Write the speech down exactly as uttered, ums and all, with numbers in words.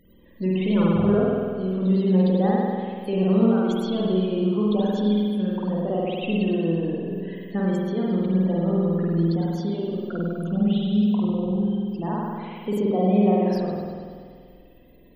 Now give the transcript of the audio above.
Depuis un prologue, des fonds du macadam, c'est vraiment d'investir des nouveaux quartiers qu'on n'a pas l'habitude d'investir, donc notamment donc, des quartiers comme Fongy, Colombes, là, et cette année la version.